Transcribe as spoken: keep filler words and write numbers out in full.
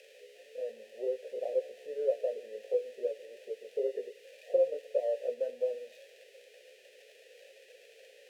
and work without a computer. I found it to be important to have a switcher so it could hold itself and then run